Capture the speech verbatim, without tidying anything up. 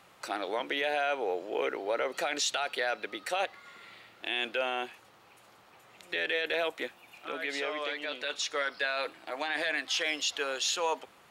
kind of lumber you have, or wood, or whatever kind of stock you have to be cut, and uh, they're there to help you. They'll right, give you so everything I got you that scribed out. I went ahead and changed the saw